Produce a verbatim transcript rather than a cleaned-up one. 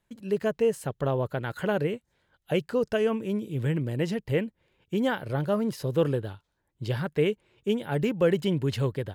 ᱵᱟᱹᱲᱤᱡ ᱞᱮᱠᱟᱛᱮ ᱥᱟᱯᱲᱟᱣ ᱟᱠᱟᱱ ᱟᱠᱷᱲᱟᱨᱮ ᱟᱹᱭᱠᱟᱹᱣ ᱛᱟᱭᱚᱢ ᱤᱧ ᱤᱵᱷᱮᱱᱴ ᱢᱚᱱᱮᱡᱟᱨ ᱴᱷᱮᱱ ᱤᱧᱟᱹᱜ ᱨᱟᱸᱜᱟᱣᱤᱧ ᱥᱚᱫᱚᱨ ᱞᱮᱫᱟ ᱡᱟᱦᱟᱸᱛᱮ ᱤᱧ ᱟᱹᱰᱤ ᱵᱟᱹᱲᱤᱡᱤᱧ ᱵᱩᱡᱷᱟᱹᱣ ᱠᱮᱫᱟ ᱾